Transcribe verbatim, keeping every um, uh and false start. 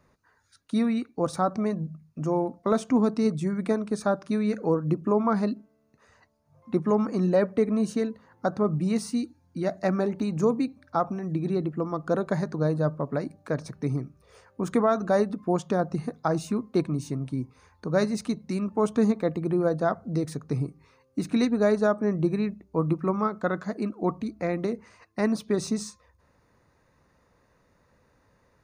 की हुई है, और साथ में जो प्लस टू होती है जीव विज्ञान के साथ की हुई है, और डिप्लोमा है डिप्लोमा इन लैब टेक्नीशियन अथवा बीएससी या एमएलटी जो भी आपने डिग्री या डिप्लोमा कर रखा है तो गाइज आप अप्लाई कर सकते हैं। उसके बाद गाइज पोस्टें आती हैं आईसीयू टेक्नीशियन की। तो गाइज इसकी तीन पोस्टें हैं, कैटेगरी वाइज आप देख सकते हैं। इसके लिए भी गाइज आपने डिग्री और डिप्लोमा कर रखा है इन ओटी एंड एन स्पेसिस